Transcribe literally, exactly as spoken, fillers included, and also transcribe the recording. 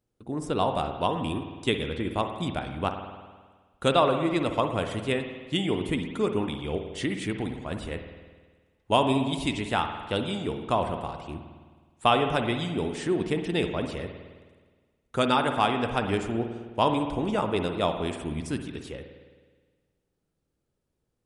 公司老板王明借给了对方一百余万，可到了约定的还款时间，殷勇却以各种理由迟迟不予还钱。王明一气之下将殷勇告上法庭，法院判决殷勇十五天之内还钱。可拿着法院的判决书，王明同样未能要回属于自己的钱。